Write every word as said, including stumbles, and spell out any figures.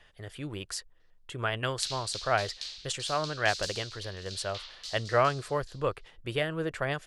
In a few weeks, to my no small surprise, Mister Solomon Rapid again presented himself, and drawing forth the book, began with a triumphant